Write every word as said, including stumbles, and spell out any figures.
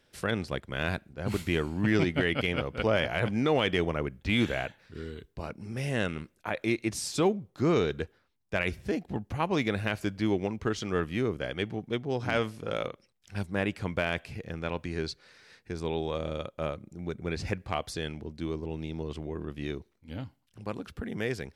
friends like Matt, that would be a really great game to play. I have no idea when I would do that. Right. But man, I, it, it's so good that I think we're probably going to have to do a one-person review of that. Maybe we'll, maybe we'll have uh, have Matty come back, and that'll be his his little uh, uh, when, when his head pops in. We'll do a little Nemo's War review. Yeah, but it looks pretty amazing.